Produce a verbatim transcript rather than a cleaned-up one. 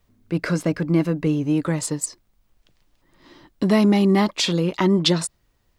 because they could never be the aggressors. They may naturally and just